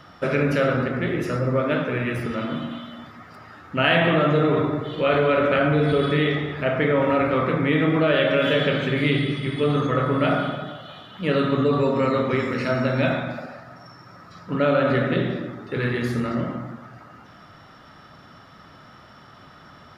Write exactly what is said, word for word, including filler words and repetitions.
సహకరించాలని చెప్పి ఈ సందర్భంగా తెలియజేస్తున్నాను. నాయకులందరూ వారి వారి ఫ్యామిలీతోటి హ్యాపీగా ఉన్నారు కాబట్టి మీరు కూడా ఎక్కడంటే అక్కడ తిరిగి ఇబ్బందులు పడకుండా ఏదో గుళ్ళో గోపురాల్లో పోయి ప్రశాంతంగా ఉండాలని చెప్పి తెలియజేస్తున్నాను.